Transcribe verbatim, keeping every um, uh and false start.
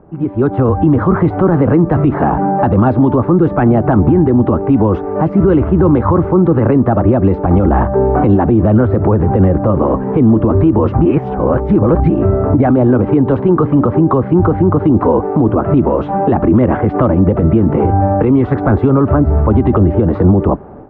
dieciocho y mejor gestora de renta fija. Además, Mutuafondo España, también de Mutuactivos, ha sido elegido mejor fondo de renta variable española. En la vida no se puede tener todo. En Mutuactivos, eso, chivolochi. Llame al novecientos, cinco cinco cinco, cinco cinco cinco. Mutuactivos, la primera gestora independiente. Premios Expansión All Funds, folleto y condiciones en Mutua.